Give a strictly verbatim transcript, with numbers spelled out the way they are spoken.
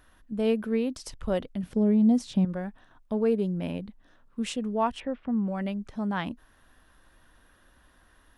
They agreed to put in Florina's chamber a waiting maid, who should watch her from morning till night.